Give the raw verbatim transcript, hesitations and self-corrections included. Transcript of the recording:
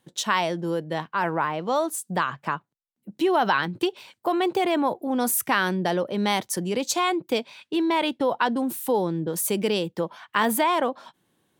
Childhood Arrivals Dhaka. Più avanti commenteremo uno scandalo emerso di recente in merito ad un fondo segreto azero